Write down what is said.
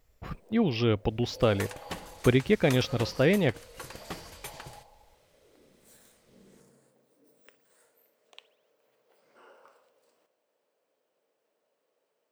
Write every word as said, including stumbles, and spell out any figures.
И уже подустали. По реке, конечно, расстояние...